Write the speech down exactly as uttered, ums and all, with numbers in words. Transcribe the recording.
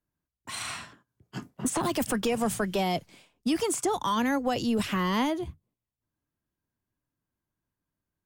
it's not like a forgive or forget. You can still honor what you had,